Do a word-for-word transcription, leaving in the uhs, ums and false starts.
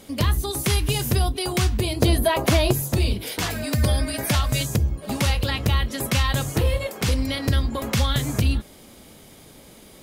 Got so sick and filthy with binges I can't spit. Now you gon' be talking, you act like I just got a pin it. Been that number one deep.